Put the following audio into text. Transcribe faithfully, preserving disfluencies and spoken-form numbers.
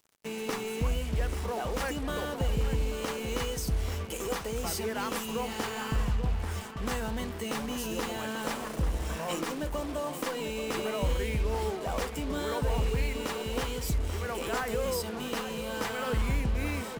La última vez que yo te hice mía, nuevamente mía. Y dime cuándo fue la última vez que yo te hice mía,